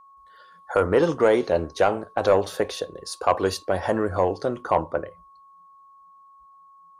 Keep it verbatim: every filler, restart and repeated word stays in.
Her middle grade and young adult fiction is published by Henry Holt and Company.